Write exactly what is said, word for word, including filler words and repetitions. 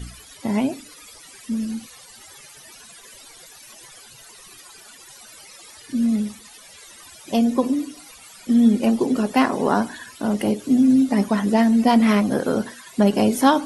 Đấy. Ừ. Ừ. Em cũng ừ, em cũng có tạo uh, uh, cái tài khoản gian gian hàng ở mấy cái shop